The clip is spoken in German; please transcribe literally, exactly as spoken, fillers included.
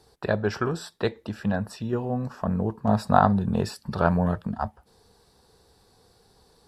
Der Beschluss deckt die Finanzierung von Notmaßnahmen in den nächsten drei Monaten ab.